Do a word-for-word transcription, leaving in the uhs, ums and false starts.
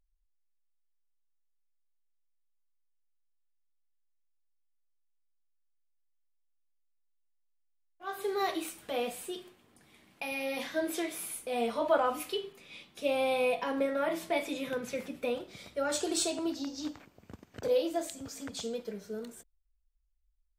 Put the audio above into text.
Próxima espécie é hamster é, Roborovski, que é a menor espécie de hamster que tem. Eu acho que ele chega a medir de três a cinco centímetros, eu não sei.